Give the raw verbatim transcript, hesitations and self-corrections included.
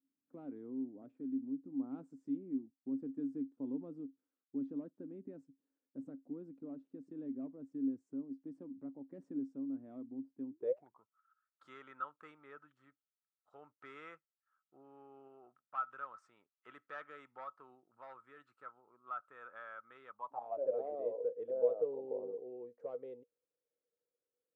Claro, eu acho ele muito massa, sim, com certeza sei o que tu falou, mas o, o Ancelotti também tem essa, essa coisa que eu acho que ia ser legal para a seleção, especial para qualquer seleção, na real, é bom tu ter um técnico que ele não tem medo de romper o padrão, assim. Ele pega e bota o Valverde, que é o later, é, meia, bota na lateral direita, ele bota o, o Tchouaméni